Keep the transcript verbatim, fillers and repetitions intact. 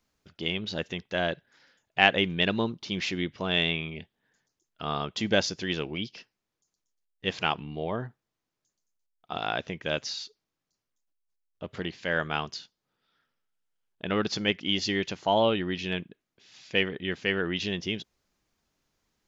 games. I think that at a minimum, teams should be playing uh, two best of threes a week, if not more. Uh, I think that's a pretty fair amount. In order to make it easier to follow your region and favorite your favorite region and teams.